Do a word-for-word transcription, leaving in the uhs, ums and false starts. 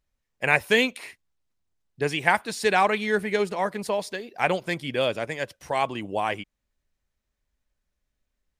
And I think, does he have to sit out a year if he goes to Arkansas State? I don't think he does. I think that's probably why he